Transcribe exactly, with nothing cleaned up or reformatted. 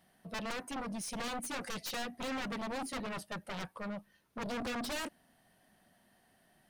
Per l'attimo di silenzio che c'è prima dell'inizio di uno spettacolo o di un concerto